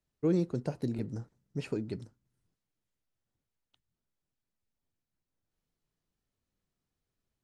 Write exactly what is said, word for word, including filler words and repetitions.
روني يكون تحت الجبنة مش فوق الجبنة.